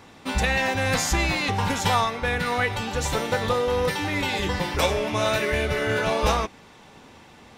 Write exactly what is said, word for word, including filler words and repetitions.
Tennessee, who's long been waiting just for a little old me. Blow Muddy River along.